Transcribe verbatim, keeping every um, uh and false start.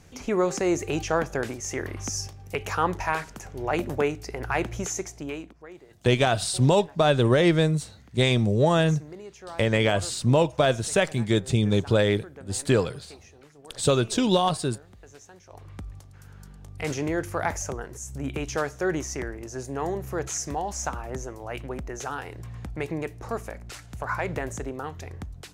Hirosei's H R thirty series, a compact, lightweight, and I P sixty-eight rated. They got smoked by the Ravens game one, and they got smoked by the second good team they played, the Steelers. So the two losses. Engineered for excellence, the H R thirty series is known for its small size and lightweight design, making it perfect for high-density mounting.